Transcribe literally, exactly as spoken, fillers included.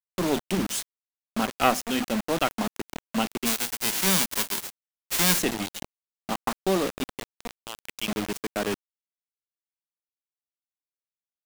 produs, a, să nu uităm product marketing, marketing în servicii. Acolo e marketingul despre care